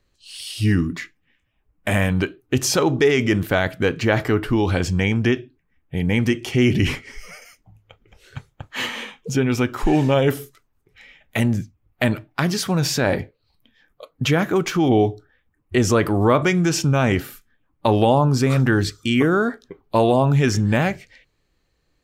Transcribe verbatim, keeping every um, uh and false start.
huge. And it's so big, in fact, that Jack O'Toole has named it. He named it Katie. Xander's like, cool knife. And and I just want to say, Jack O'Toole is like rubbing this knife along Xander's ear, along his neck.